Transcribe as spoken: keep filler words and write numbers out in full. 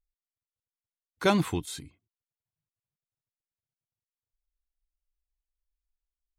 Конфуций.